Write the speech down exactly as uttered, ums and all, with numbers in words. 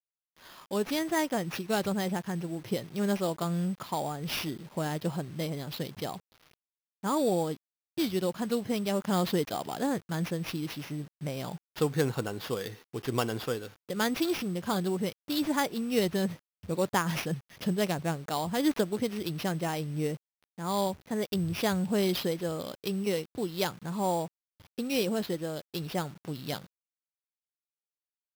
我今天在一个很奇怪的状态下看这部片，因为那时候刚考完试回来就很累，很想睡觉。然后我一直觉得我看这部片应该会看到睡着吧，但蛮神奇的，其实没有。这部片很难睡，我觉得蛮难睡的，也蛮清醒的看完这部片。第一次它的音乐真的有够大声，存在感非常高，它就整部片就是影像加音乐，然后它的影像会随着音乐不一样，然后音乐也会随着影像不一样。